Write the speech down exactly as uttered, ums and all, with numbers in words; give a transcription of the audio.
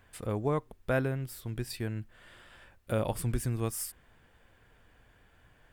Work-Balance, so ein bisschen, äh, auch so ein bisschen sowas